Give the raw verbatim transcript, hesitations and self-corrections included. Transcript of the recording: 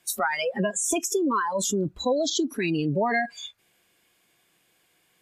Friday, about sixty miles from the Polish-Ukrainian border.